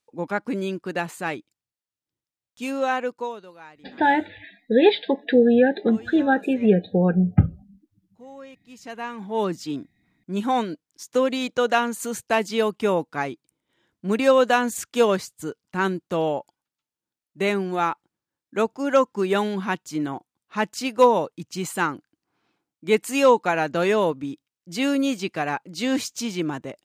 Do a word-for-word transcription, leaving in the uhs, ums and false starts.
ご確認ください。キューアール コードがあります。restrukturiert und privatisiert worden. 公益社団法人日本ストリートダンススタジオ協会無料ダンス教室担当電話 ろくろくよんはち はちごいちさん 月曜から土曜日じゅうにじからじゅうしちじまで